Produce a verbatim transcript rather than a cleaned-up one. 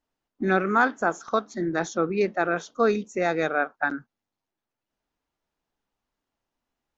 Normaltzat jotzen da sobietar asko hiltzea gerra hartan.